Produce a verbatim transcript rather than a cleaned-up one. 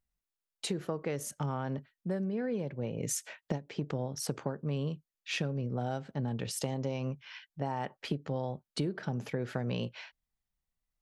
to focus on the myriad ways that people support me, show me love and understanding, that people do come through for me.